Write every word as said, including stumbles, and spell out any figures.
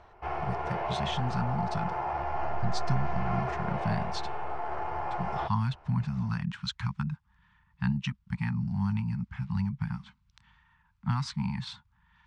with their positions unaltered, and still the water advanced, till the highest point of the ledge was covered, and Jip began whining and paddling about, asking us